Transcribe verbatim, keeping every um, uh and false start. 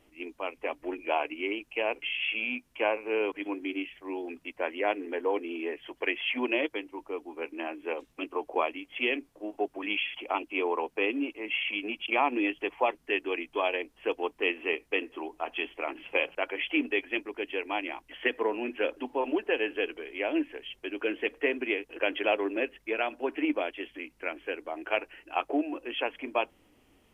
din partea Bulgariei, chiar și chiar primul ministru italian Meloni e sub presiune pentru că guvernează într-o coaliție cu populiști anti-europeni și nici ea nu este foarte doritoare să voteze pentru acest transfer. Dacă știm, de exemplu, că Germania se pronunță după multe rezerve, ea însăși, pentru că în septembrie cancelarul Merz era împotriva acestui transfer bancar, acum și-a schimbat